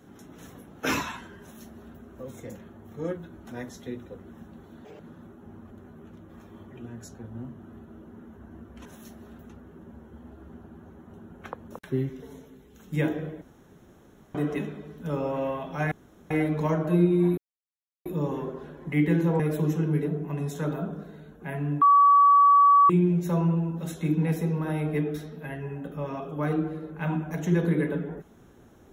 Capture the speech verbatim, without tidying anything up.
Okay good, नेक straight करो, relax करना, straight. Yeah, Aditya, uh, I, I got the uh, details of like social media on Instagram and seeing some stiffness in my hips, and uh, while I'm actually a cricketer,